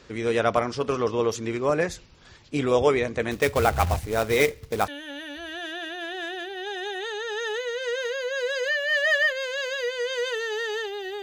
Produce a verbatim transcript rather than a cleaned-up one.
servido ya era para nosotros los duelos individuales y luego, evidentemente, con la capacidad de... de la...